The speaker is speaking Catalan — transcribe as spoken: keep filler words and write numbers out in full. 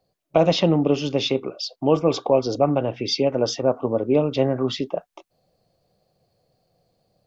Va deixar nombrosos deixebles, molts dels quals es van beneficiar de la seva proverbial generositat.